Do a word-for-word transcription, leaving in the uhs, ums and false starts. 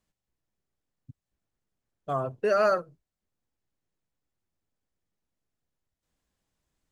हाँ तो यार